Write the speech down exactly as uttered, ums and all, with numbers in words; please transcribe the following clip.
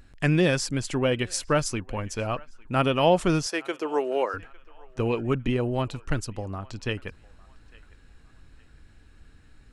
And this, Mister Wegg expressly points out, not at all for the sake of the reward, though it would be a want of principle not to take it.